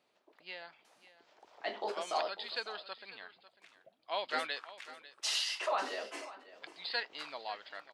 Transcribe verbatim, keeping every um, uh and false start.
Yeah. Yeah. And all the um, solid. I thought you said there was stuff in here. Oh, found it. Oh, found it. Come on, Joe. Come on, Joe. You said in the lava trap.